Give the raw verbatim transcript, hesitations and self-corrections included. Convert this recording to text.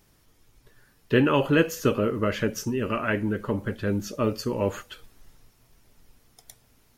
Denn auch Letztere überschätzen ihre eigene Kompetenz allzu oft.